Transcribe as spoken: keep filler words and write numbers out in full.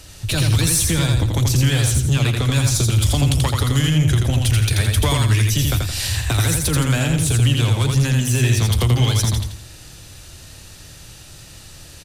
Cap respirait pour continuer à soutenir les commerces de trente-trois communes que compte le territoire. L'objectif reste le même, celui de redynamiser les centres-bourgs et centres